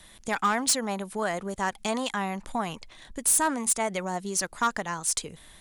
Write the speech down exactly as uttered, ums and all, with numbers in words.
Their arms are made of wood without any iron point, but some instead thereof use a crocodile's tooth.